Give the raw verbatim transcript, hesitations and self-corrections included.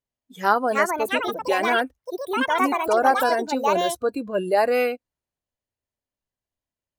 ह्या वनस्पती उद्यानांत कितली तरातरांची वनस्पती भल्ल्या रे!